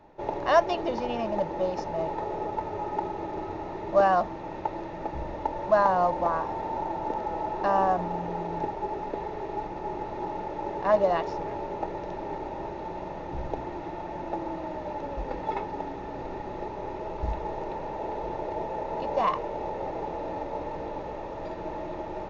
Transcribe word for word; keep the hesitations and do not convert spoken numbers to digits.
I don't think there's anything in the basement. Well, well, wow. Um, I'll get that soon. Get that.